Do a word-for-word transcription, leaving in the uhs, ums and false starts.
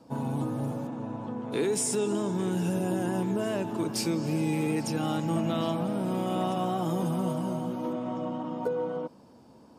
इस लम्हे मैं कुछ भी जानू ना,